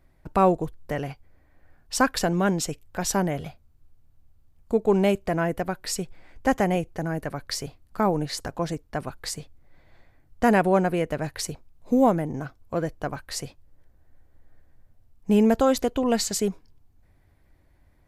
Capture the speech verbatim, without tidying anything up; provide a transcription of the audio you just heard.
paukuttele, Saksan mansikka sanele. Kukun neittä naitavaksi, tätä neittä naitavaksi, kaunista kosittavaksi. Tänä vuonna vietäväksi, huomenna otettavaksi. Niin mä toiste tullessasi